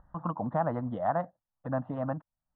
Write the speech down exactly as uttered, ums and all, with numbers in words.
nó cũng khá là dân dã đấy, cho nên khi em đến